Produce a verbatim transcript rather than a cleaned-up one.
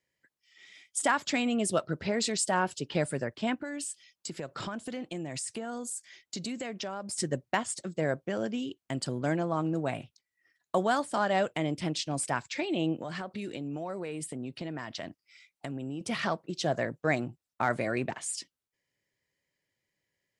Staff training is what prepares your staff to care for their campers, to feel confident in their skills, to do their jobs to the best of their ability, and to learn along the way. A well thought out and intentional staff training will help you in more ways than you can imagine, and we need to help each other bring our very best.